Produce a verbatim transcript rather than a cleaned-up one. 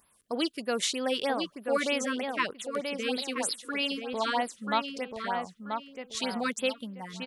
A week ago she lay ill, four days on the couch, four days today she was free, blithe, mucked at hell. She is more taking than.